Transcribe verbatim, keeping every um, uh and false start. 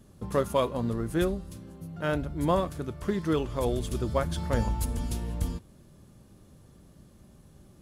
the profile on the reveal, and mark the pre-drilled holes with a wax crayon.